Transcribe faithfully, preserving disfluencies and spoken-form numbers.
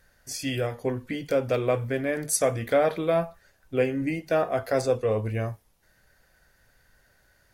Zia, colpita dall'avvenenza di Carla, la invita a casa propria.